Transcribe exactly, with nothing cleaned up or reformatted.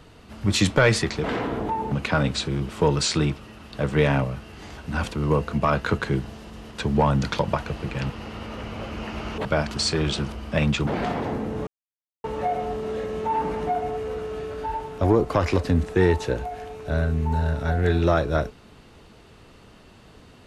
which is basically mechanics who fall asleep every hour and have to be woken by a cuckoo to wind the clock back up again. About a series of angel. I worked quite a lot in theatre, and uh, I really like that.